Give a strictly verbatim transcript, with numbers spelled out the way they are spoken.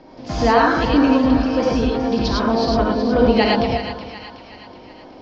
Slam e quindi con tutti questi, diciamo, sono un culo di garaglia.